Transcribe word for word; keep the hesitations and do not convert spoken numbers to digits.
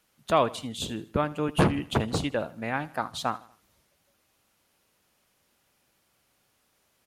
肇庆市端州区城西的梅安岗上。